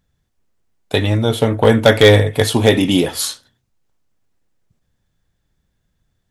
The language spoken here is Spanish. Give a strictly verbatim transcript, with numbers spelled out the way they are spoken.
Teniendo eso en cuenta, ¿qué, qué sugerirías?